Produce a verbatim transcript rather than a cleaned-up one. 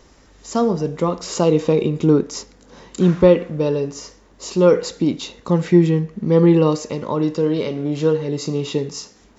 some of the drug's side effects includes impaired balance slurred speech confusion memory loss and auditory and visual hallucinations